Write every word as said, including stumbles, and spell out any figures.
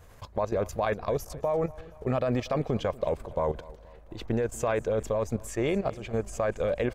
quasi als Wein auszubauen und hat dann die Stammkundschaft aufgebaut. Ich bin jetzt seit äh, zweitausendzehn, also schon jetzt seit äh, elf